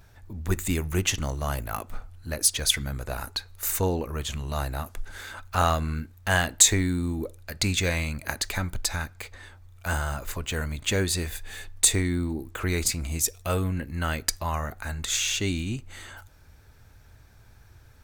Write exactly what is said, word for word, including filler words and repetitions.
with the original lineup. Let's just remember that full original lineup. Um, uh, to DJing at Camp Attack uh, for Jeremy Joseph, to creating his own night R and She.